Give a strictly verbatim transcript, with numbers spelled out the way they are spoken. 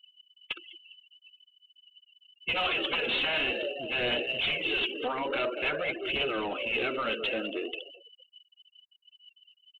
You know, it's been said that Jesus broke up every funeral he ever attended.